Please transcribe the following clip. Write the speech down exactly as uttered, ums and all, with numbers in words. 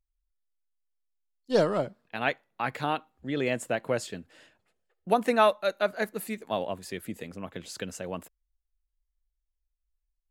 Yeah, right. And I, I can't really answer that question. One thing I'll, I, I, a few, well, obviously a few things. I'm not just going to say one thing.